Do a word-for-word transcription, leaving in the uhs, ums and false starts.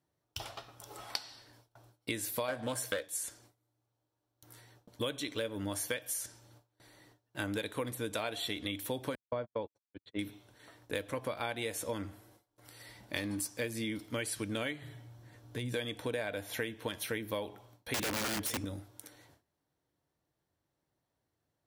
is five MOSFETs, logic level MOSFETs, um, that according to the data sheet need four point five volts to achieve their proper R D S on. And as you most would know, these only put out a three point three volt P W M signal.